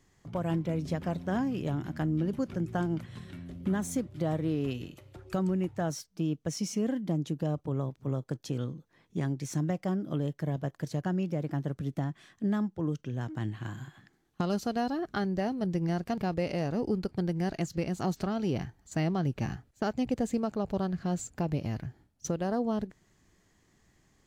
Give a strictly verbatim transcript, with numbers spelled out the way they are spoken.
Laporan dari Jakarta yang akan meliput tentang nasib dari komunitas di pesisir dan juga pulau-pulau kecil yang disampaikan oleh kerabat kerja kami dari kantor berita enam puluh delapan H. Halo saudara, Anda mendengarkan K B R untuk mendengar S B S Australia. Saya Malika. Saatnya kita simak laporan khas K B R. Saudara warga